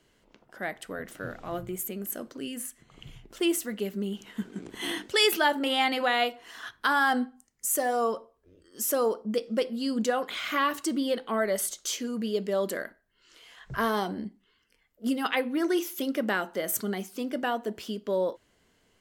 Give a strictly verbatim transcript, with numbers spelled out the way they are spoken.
correct word for all of these things. So please, please forgive me. Please love me anyway. Um, so, so, th- but you don't have to be an artist to be a builder. Um, you know, I really think about this when I think about the people